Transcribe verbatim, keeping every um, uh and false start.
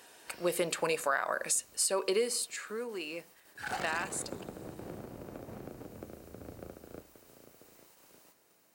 within twenty-four hours. So it is truly fast.